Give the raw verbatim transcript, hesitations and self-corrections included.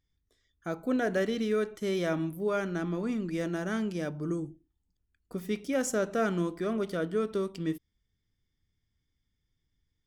Hakuna dalili yote ya mvua na mawingu yana rangi ya bluu. Kufikia saa tano kiwango cha joto kimefika